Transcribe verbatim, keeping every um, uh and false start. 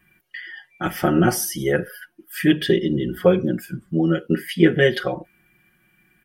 Afanassjew führte in den folgenden fünf Monaten vier Weltranglistenplätze.